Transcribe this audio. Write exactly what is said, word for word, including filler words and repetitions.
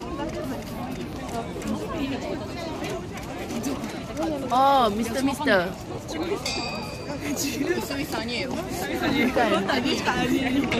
Oh, Mister Mister. Suisannya. Suisannya. Bukan. Tadi tak ada.